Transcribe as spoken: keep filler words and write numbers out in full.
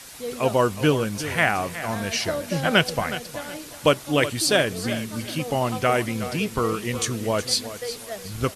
of our villains have on this show, and that's fine. But like you said, we, we keep on diving deeper into what the